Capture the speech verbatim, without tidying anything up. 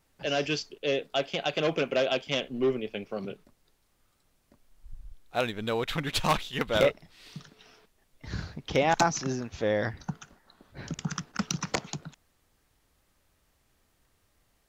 and I just it, I can't I can open it, but I, I can't move anything from it. I don't even know which one you're talking about. Chaos isn't fair.